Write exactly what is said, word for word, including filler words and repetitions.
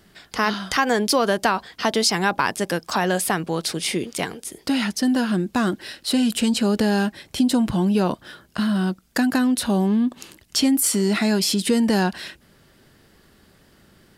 他他能做得到，他就想要把这个快乐散播出去，这样子。对啊，真的很棒。所以全球的听众朋友，呃，刚刚从千慈还有席娟的